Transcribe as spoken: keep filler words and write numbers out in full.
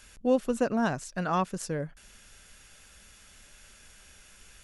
Wolf was at last an officer.